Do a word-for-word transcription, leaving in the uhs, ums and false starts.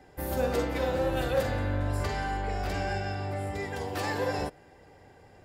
Felt good.